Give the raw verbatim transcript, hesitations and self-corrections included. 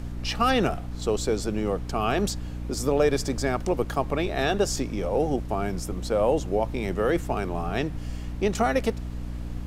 China, so says the New York Times. This is the latest example of a company and a C E O who finds themselves walking a very fine line in trying to get